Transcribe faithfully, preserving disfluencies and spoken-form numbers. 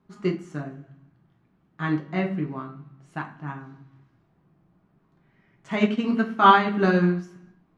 did so, and everyone sat down. Taking the five loaves